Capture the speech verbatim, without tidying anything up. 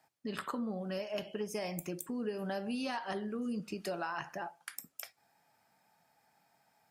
Nel comune è presente pure una via a lui intitolata.